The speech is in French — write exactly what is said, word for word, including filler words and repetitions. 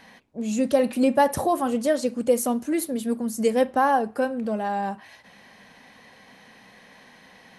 Je calculais pas trop, enfin je veux dire, j'écoutais sans plus, mais je me considérais pas euh, comme dans la